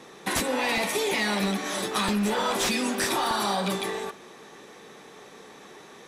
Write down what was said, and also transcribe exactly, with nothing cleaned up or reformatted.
with him on what you call